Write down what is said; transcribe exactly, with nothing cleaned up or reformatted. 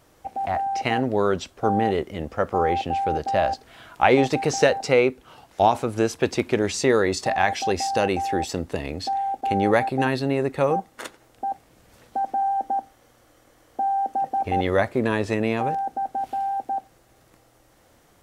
at ten words per minute in preparations for the test. I used a cassette tape off of this particular series to actually study through some things. Can you recognize any of the code? Can you recognize any of it?